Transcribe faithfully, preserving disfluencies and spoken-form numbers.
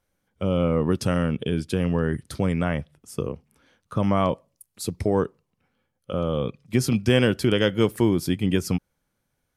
uh, return is January twenty-ninth. So come out, support, uh, get some dinner too. They got good food, so you can get some